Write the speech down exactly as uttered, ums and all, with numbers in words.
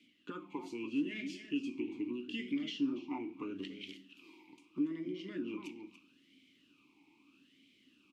Как подсоединять эти переходники к нашему ампеду? Она нам нужна? Нет.